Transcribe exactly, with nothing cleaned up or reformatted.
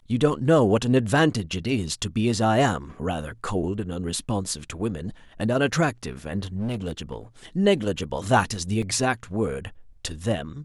You don't know what an advantage it is to be as I am, rather cold and unresponsive to women, and unattractive and negligible. Negligible, that is the exact word. To them,